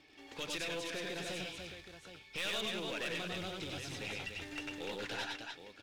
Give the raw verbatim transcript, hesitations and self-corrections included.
こちらをお使いください。部屋番号は連番となっていますので、大方